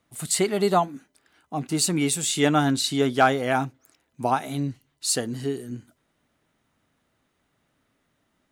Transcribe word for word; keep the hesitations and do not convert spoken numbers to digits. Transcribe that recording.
fortæller lidt om, om det, som Jesus siger, når han siger, jeg er vejen, sandheden.